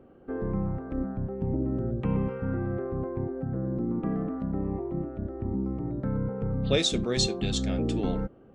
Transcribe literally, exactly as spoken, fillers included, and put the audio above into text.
Place abrasive disc on tool.